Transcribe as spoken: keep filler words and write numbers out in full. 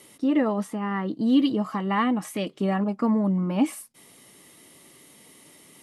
Quiero, o sea, ir y ojalá, no sé, quedarme como un mes